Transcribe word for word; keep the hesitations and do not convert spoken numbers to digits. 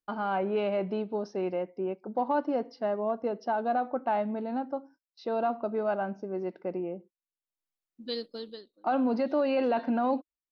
हाँ, ये है दीपों से ही रहती है। बहुत ही अच्छा है, बहुत ही अच्छा। अगर आपको टाइम मिले ना तो श्योर आप कभी वाराणसी विजिट करिए। बिल्कुल बिल्कुल और मुझे तो ये बिल्कुल। लखनऊ